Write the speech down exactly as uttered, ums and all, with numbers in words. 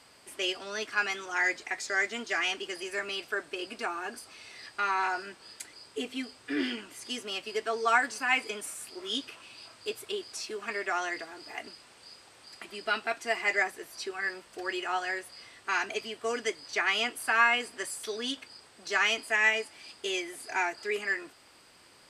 They only come in large, extra large, and giant because these are made for big dogs. Um, if you, excuse me, if you get the large size in sleek, it's a two hundred dollar dog bed. If you bump up to the headrest, it's two hundred forty dollars. Um, if you go to the giant size, the sleek giant size is uh, three hundred